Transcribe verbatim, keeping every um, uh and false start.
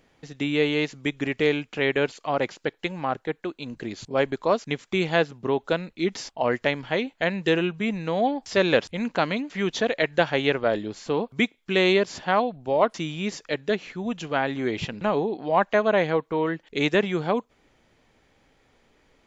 D I Is, big retail traders are expecting market to increase. Why? Because Nifty has broken its all-time high and there will be no sellers in coming future at the higher values. So big players have bought C Es at the huge valuation. Now whatever I have told, either you have